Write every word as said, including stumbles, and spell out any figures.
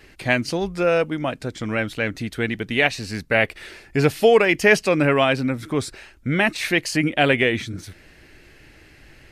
cancelled. Uh, we might touch on Ram Slam T twenty, but the Ashes is back. There's a four-day test on the horizon, and of course, match-fixing allegations.